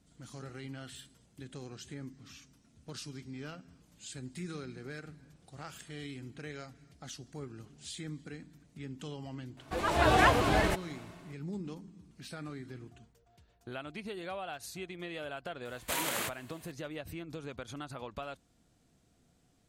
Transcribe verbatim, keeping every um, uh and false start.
mejores reinas de todos los tiempos, por su dignidad, sentido del deber, coraje y entrega a su pueblo, siempre y en todo momento. Y el mundo están hoy de luto. La noticia llegaba a las siete y media de la tarde, hora española, y para entonces ya había cientos de personas agolpadas